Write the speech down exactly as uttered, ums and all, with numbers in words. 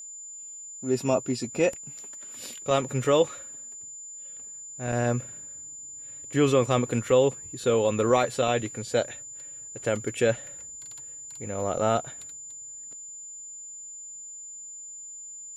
Really smart piece of kit. Climate control. Um, dual zone climate control. So on the right side you can set a temperature, you know, like that.